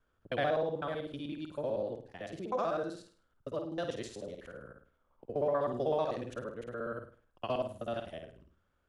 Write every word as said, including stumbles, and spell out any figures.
well might he be called, as he was, the legislator, or law interpreter of the heavens.